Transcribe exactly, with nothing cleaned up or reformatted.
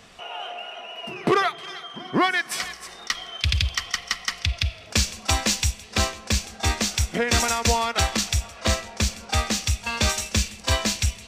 Run it. Play them and I want.